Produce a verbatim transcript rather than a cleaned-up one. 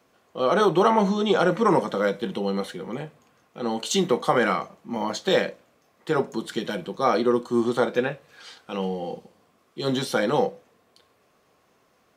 あれをドラマ風に、あれプロの方がやってると思いますけどもね、あのきちんとカメラ回してテロップつけたりとかいろいろ工夫されてね、あのよんじゅっさいの